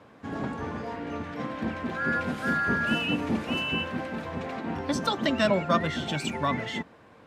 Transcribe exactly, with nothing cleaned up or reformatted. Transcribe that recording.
I still think that old rubbish is just rubbish.